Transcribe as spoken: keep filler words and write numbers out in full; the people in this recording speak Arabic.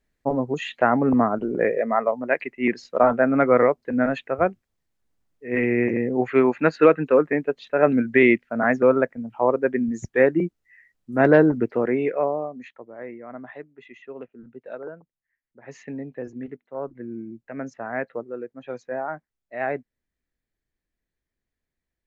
هو ما فيهوش تعامل مع ال- مع العملاء كتير الصراحه، لان انا جربت ان انا اشتغل إيه، وفي, وفي نفس الوقت انت قلت ان انت تشتغل من البيت، فانا عايز اقول لك ان الحوار ده بالنسبه لي ملل بطريقه مش طبيعيه، وانا ما احبش الشغل في البيت ابدا. بحس ان انت يا زميلي بتقعد الثمان ساعات ولا ال اتناشر ساعه قاعد.